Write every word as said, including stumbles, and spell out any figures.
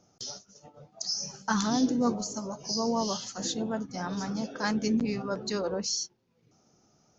ahandi bagusaba kuba wabafashe baryamanye kandi ntibiba byoroshye